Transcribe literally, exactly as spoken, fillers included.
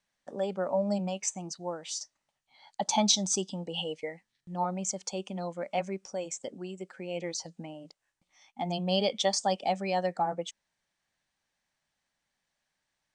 labor only makes things worse. Attention-seeking behavior. Normies have taken over every place that we, the creators, have made. And they made it just like every other garbage.